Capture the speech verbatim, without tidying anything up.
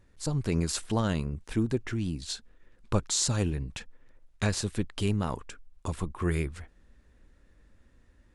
Something is flying through the trees, but silent, as if it came out of a grave.